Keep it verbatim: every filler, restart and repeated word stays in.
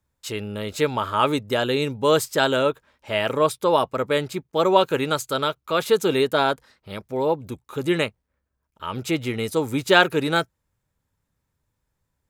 चेन्नयचे म्हाविद्यालयीन बस चालक हेर रस्तो वापरप्यांची पर्वा करिनासतना कशे चलयतात हें पळोवप दुख्खदिणें. आमचे जिणेचो विचार करिनात.